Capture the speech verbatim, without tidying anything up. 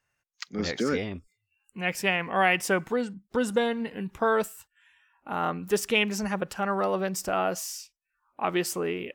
Let's Next do it. game. Next game. All right, so Bris- Brisbane and Perth. Um, this game doesn't have a ton of relevance to us. Obviously,